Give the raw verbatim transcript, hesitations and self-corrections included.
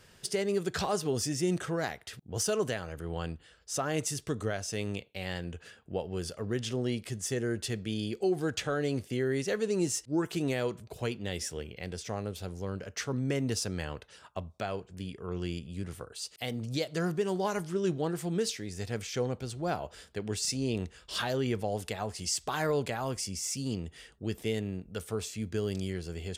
understanding of the cosmos is incorrect. Well, settle down, everyone. Science is progressing, and what was originally considered to be overturning theories, everything is working out quite nicely, and astronomers have learned a tremendous amount about the early universe. And yet there have been a lot of really wonderful mysteries that have shown up as well, that we're seeing highly evolved galaxies, spiral galaxies seen within the first few billion years of the history